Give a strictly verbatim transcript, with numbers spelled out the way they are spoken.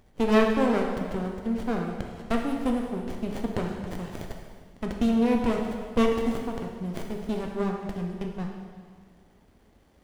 He therefore left the door confirmed everything of which he should done possessed, and he near death begged his forgiveness if he had wronged him in that.